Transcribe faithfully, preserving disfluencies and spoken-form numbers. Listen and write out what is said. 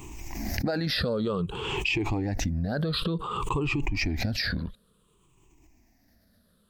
ولی شایان شکایتی نداشت و کارشو تو شرکت شروع.